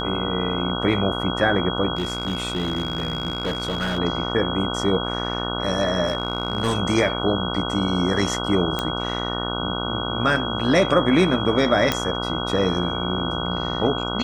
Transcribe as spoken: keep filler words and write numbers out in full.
eh, il primo ufficiale che poi gestisce il, il personale di servizio eh, non dia compiti rischiosi. Ma lei proprio lì non doveva esserci, cioè, boh.